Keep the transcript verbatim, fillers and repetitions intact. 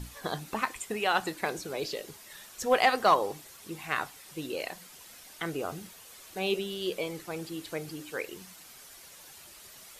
back to the art of transformation. So whatever goal you have for the year and beyond, maybe in twenty twenty-three,